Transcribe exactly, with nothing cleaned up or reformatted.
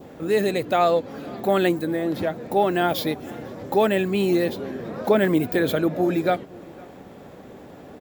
Desde el Estado, con la Intendencia, con ACE, con el MIDES, con el Ministerio de Salud Pública.